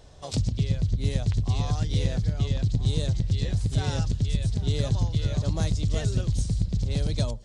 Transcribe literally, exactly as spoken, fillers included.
Yeah, yeah, oh, yeah, yeah, yeah, yeah, yeah, yeah, yeah, yeah, yeah, the mighty buzzers. Here we go.